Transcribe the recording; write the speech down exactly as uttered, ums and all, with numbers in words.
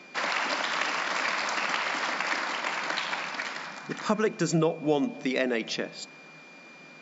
The public does not want the N H S